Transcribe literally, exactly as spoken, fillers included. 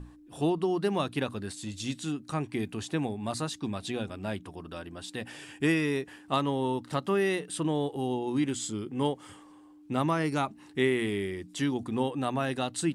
報道でも明らかですし、事実関係としてもまさしく間違いがないところでありまして、えー、あのたとえそのウイルスの名前が、えー、中国の名前がつい